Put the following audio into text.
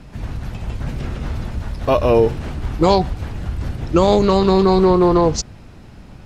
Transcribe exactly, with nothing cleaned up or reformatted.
Uh-oh. No. No, no, no, no, no, no, no.